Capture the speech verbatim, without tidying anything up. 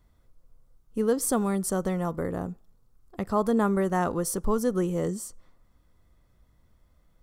He lives somewhere in southern Alberta. I called a number that was supposedly his.